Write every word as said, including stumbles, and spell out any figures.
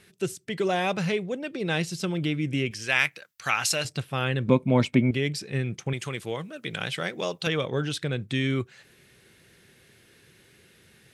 The Speaker Lab. Hey, wouldn't it be nice if someone gave you the exact process to find and book more speaking gigs in twenty twenty-four? That'd be nice, right? Well, I'll tell you what, we're just going to do